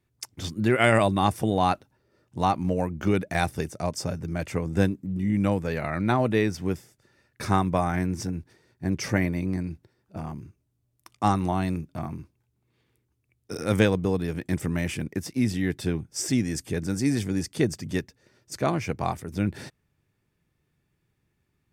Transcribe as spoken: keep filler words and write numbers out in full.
there are an awful lot, lot more good athletes outside the metro than you know they are. Nowadays with combines and, and training and um, online um, availability of information, it's easier to see these kids, and it's easier for these kids to get scholarship offers. They're,